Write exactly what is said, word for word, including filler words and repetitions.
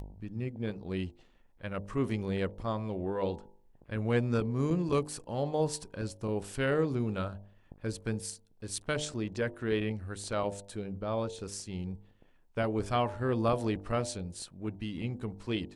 benignantly and approvingly upon the world. And when the moon looks almost as though fair Luna has been especially decorating herself to embellish a scene that without her lovely presence would be incomplete,